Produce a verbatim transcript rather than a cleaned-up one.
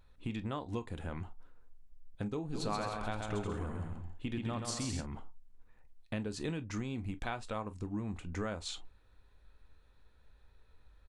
He did not look at him, and though his eyes passed over him, he did not see him. And as in a dream he passed out of the room to dress.